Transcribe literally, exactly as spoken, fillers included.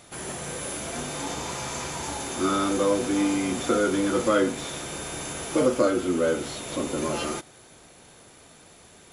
And I'll be turning at about, about a thousand revs, something like that.